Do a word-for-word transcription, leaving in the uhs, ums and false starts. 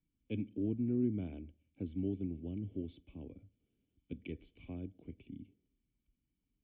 An ordinary man has more than one horsepower, but gets tired quickly.